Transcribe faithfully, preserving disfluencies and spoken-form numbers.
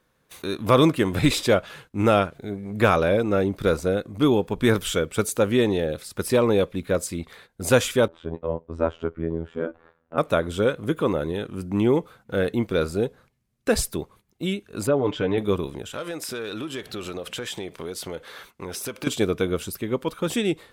Warunkiem wejścia na galę, na imprezę było po pierwsze przedstawienie w specjalnej aplikacji zaświadczeń o zaszczepieniu się, a także wykonanie w dniu imprezy testu i załączenie go również. A więc ludzie, którzy no wcześniej powiedzmy sceptycznie do tego wszystkiego podchodzili,